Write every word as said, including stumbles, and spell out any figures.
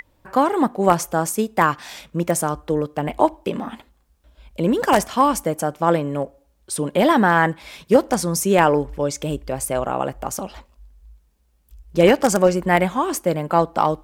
Karma kuvastaa sitä, mitä sä oot tullut tänne oppimaan. Eli minkälaiset haasteet sä oot valinnut sun elämään, jotta sun sielu voisi kehittyä seuraavalle tasolle. Ja jotta sä voisit näiden haasteiden kautta auttaa